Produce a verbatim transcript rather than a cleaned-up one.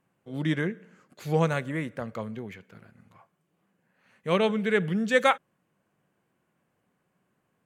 우리를 구원하기 위해 이 땅 가운데 오셨다라는 거. 여러분들의 문제가